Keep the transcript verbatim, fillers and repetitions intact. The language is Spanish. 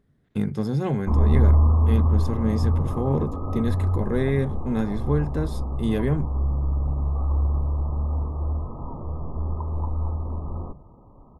Y entonces al momento de llegar, el profesor me dice, por favor, tienes que correr unas diez vueltas y había un